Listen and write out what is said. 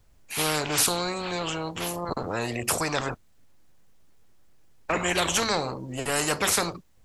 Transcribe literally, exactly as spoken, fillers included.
Ouais, le sang énergie un peu. Ouais, il est trop énervé. Ah, mais largement, il y a, il y a personne.